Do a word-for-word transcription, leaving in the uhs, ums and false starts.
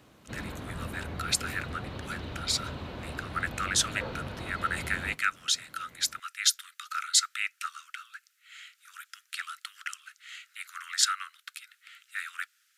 Telikuiva verkkaista Hermannin puhettansa niin kauan, että oli sovittanut hieman ehkä jo ikävuosien kangistamat istuinpakaransa piittalaudalle, juuri pukkilan tuhdolle, niin kuin oli sanonutkin, ja juuri